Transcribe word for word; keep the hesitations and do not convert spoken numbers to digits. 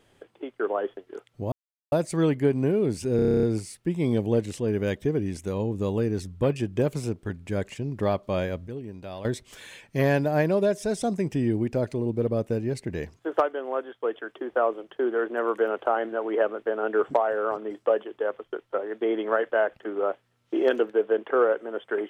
teacher licensure. Well, that's really good news. Uh, speaking of legislative activities, though, the latest budget deficit projection dropped by a billion dollars. And I know that says something to you. We talked a little bit about that yesterday. Since I've been in the legislature two thousand two, there's never been a time that we haven't been under fire on these budget deficits, uh, dating right back to uh, the end of the Ventura administration